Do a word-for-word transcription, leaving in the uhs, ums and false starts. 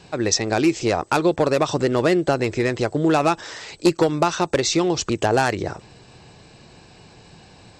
en Galicia, algo por debajo de noventa de incidencia acumulada y con baja presión hospitalaria.